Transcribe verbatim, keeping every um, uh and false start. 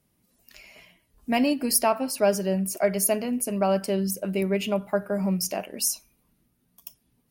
Many Gustavus residents are descendants and relatives of the original Parker homesteaders.